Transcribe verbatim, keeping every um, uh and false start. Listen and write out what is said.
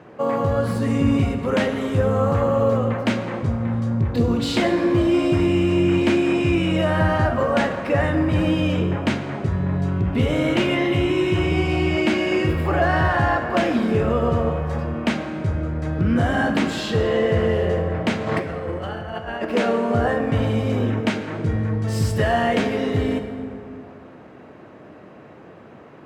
Прольет тучами, облаками, перелив пропоет на душе колоколами стаи.